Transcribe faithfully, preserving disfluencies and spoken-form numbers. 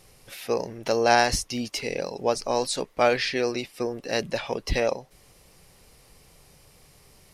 Film "The Last Detail" was also partially filmed at the hotel.